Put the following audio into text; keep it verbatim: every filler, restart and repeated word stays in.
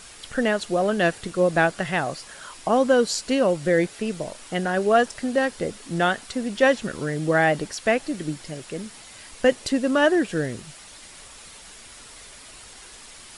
It's pronounced well enough to go about the house, although still very feeble, and I was conducted, not to the judgment room where I had expected to be taken, but to the mother's room.